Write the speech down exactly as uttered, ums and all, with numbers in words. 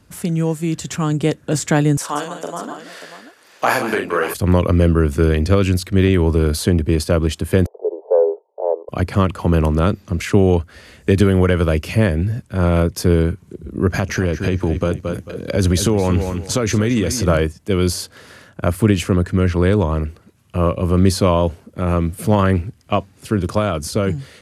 in your view, to try and get Australians home at the moment? I haven't been briefed. I'm not a member of the Intelligence Committee or the soon-to-be-established Defence Committee, so um, I can't comment on that. I'm sure they're doing whatever they can uh, to repatriate, repatriate people, people, but, but, but as we as saw, we on, saw on social media yesterday, there was uh, footage from a commercial airline uh, of a missile um, flying up through the clouds. So mm.